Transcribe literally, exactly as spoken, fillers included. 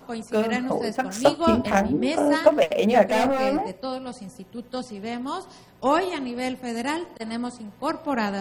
Coincidirán ustedes conmigo, en mi mesa, de todos los institutos y vemos, hoy a nivel federal tenemos incorporadas